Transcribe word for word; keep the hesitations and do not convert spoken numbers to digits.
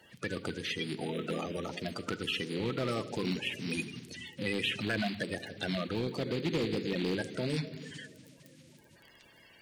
például a közösségi oldal, valakinek a közösségi oldala, akkor most mi. És lementegethetem a dolgokat, de egy ideig ez ilyen lélektani.